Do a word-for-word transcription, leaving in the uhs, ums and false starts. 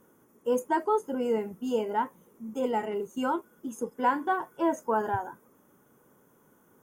Está construido en piedra de la región y su planta es cuadrada.